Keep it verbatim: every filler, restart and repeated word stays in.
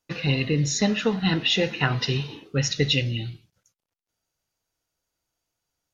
Located in central Hampshire County, West Virginia.